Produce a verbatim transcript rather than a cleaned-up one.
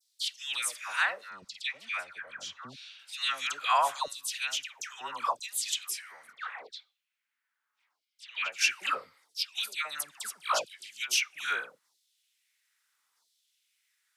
die nur das Verhalten, die Denkweise der Menschen, sondern wirkt auch von sozialen Strukturen und auch Institutionen geprägt. Zum Beispiel Schule. Schule ist ja ein ganz gutes Beispiel. Wie wird Schule